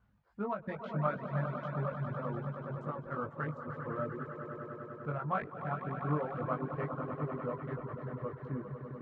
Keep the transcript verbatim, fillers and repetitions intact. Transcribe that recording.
Still, I think she might have managed to let me know, in some periphrasis or other, that I might have a girl if I would take them to the Philadelphia in Timbuktu.